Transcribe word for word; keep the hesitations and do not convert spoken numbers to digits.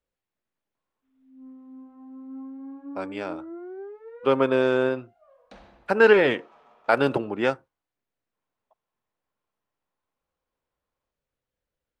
아니야. 그러면은 하늘을 나는 동물이야?